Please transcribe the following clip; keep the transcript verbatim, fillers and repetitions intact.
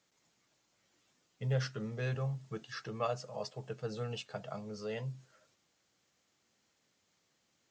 In der Stimmbildung wird die Stimme als Ausdruck der Persönlichkeit angesehen.